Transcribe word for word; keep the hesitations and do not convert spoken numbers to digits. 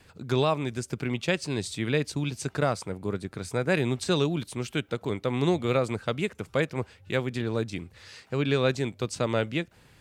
Главной достопримечательностью является улица Красная в городе Краснодаре. Ну, целая улица, ну что это такое? Ну, там много разных объектов, поэтому я выделил один. Я выделил один тот самый объект.